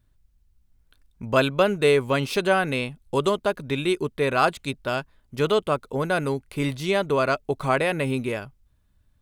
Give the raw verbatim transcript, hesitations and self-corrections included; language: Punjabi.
ਬਲਬਨ ਦੇ ਵੰਸ਼ਜਾਂ ਨੇ ਉਦੋਂ ਤੱਕ ਦਿੱਲੀ ਉੱਤੇ ਰਾਜ ਕੀਤਾ ਜਦੋਂ ਤੱਕ ਉਨ੍ਹਾਂ ਨੂੰ ਖਿਲਜੀਆਂ ਦੁਆਰਾ ਉਖਾੜਿਆ ਨਹੀਂ ਗਿਆ।